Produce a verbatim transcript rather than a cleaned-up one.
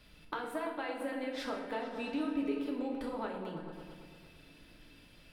আজারবাইজানের সরকার ভিডিওটি দেখে মুগ্ধ হয়নি।